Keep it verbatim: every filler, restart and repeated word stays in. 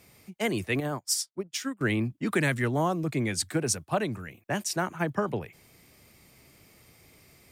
anything else. With TruGreen, you can have your lawn looking as good as a putting green. That's not hyperbole.